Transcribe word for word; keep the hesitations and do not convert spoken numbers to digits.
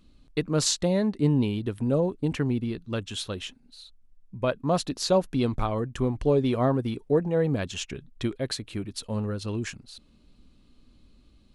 It must stand in need of no intermediate legislations, but must itself be empowered to employ the arm of the ordinary magistrate to execute its own resolutions.